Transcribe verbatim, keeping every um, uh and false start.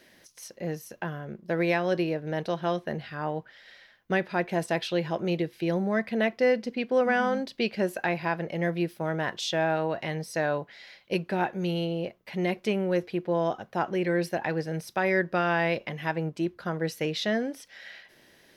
is um, the reality of mental health and how my podcast actually helped me to feel more connected to people around mm-hmm. because I have an interview format show. And so it got me connecting with people, thought leaders that I was inspired by, and having deep conversations.